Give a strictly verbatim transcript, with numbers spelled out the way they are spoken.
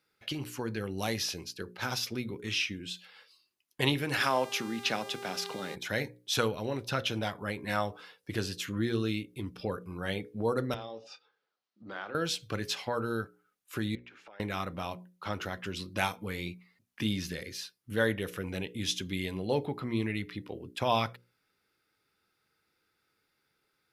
checking for their license, their past legal issues, and even how to reach out to past clients, right? So I want to touch on that right now because it's really important, right? Word of mouth matters, but it's harder for you to find out about contractors that way these days. Very different than it used to be in the local community. People would talk.